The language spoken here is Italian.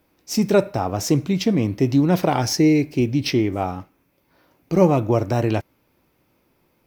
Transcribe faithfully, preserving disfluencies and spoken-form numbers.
Si trattava semplicemente di una frase che diceva: prova a guardare la